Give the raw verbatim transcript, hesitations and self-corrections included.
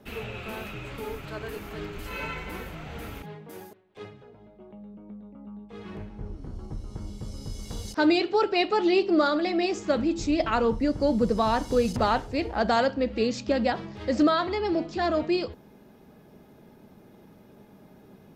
लोगों का को ज़्यादा दिक्कत होती है। हमीरपुर पेपर लीक मामले में सभी छह आरोपियों को बुधवार को एक बार फिर अदालत में पेश किया गया। इस मामले में मुख्य आरोपी